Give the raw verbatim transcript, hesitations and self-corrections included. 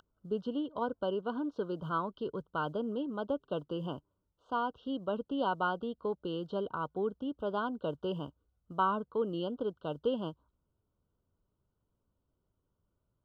बिजली और परिवहन सुविधाओं के उत्पादन में मदद करते हैं, साथ ही बढ़ती आबादी को पेयजल आपूर्ति प्रदान करते हैं, बाढ़ को नियंत्रित करते हैं